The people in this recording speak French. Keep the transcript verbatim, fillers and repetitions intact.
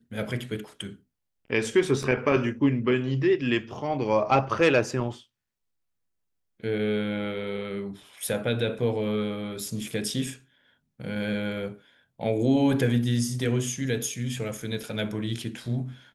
mais après qui peut être coûteux. Est-ce que ce serait pas du coup une bonne idée de les prendre après la séance? Euh, Ça n'a pas d'apport euh, significatif. Euh, En gros, tu avais des idées reçues là-dessus, sur la fenêtre anabolique et tout.